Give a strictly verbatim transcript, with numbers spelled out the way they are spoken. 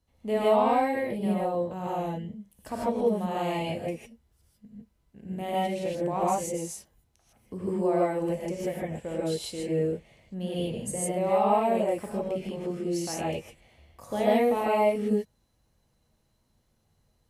there are, you know, um, a couple of my, like, managers or bosses who are with a different approach to meetings. And there are, like, a couple of people who's, like, clarify who